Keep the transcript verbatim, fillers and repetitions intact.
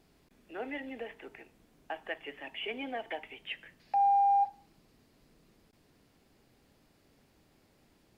Номер недоступен. Оставьте сообщение на автоответчик.